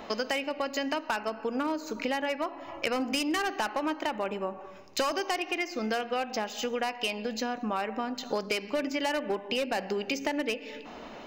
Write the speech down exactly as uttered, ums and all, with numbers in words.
चौदह तारिख पर्यंत पाग पुनः सुखिला रहिबो एवं दिनर तापमात्रा बढ़िबो। चौदह तारिख रे सुंदरगढ़, झारसुगुड़ा, केन्दुझर, मयूरभंज और देवगढ़ जिलार गोटे बा दुईटी स्थान रे